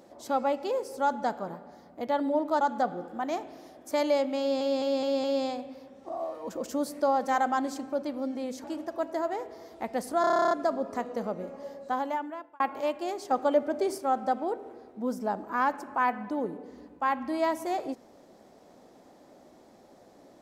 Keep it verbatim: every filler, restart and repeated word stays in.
সবাইকে শ্রদ্ধা করা, এটার মূল শ্রদ্ধাবোধ। মানে ছেলে মেয়ে সুস্থ যারা মানসিক প্রতিবন্ধী শিক্ষিত করতে হবে, একটা শ্রদ্ধাবোধ থাকতে হবে। তাহলে আমরা পার্ট একে সকলের প্রতি শ্রদ্ধাবোধ বুঝলাম। আজ পার্ট দুই পার্ট দুই আছে